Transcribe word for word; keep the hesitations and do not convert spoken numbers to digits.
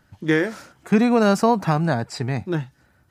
네. 그리고 나서 다음날 아침에 네.